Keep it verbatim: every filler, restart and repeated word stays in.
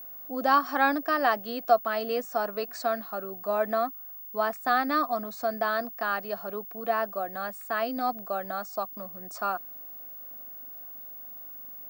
उदाहरणका लागि तपाईँले सर्वेक्षणहरू गर्न वा साना अनुसन्धान कार्यहरू पुरा गर्न साइन अप गर्न सक्नुहुन्छ।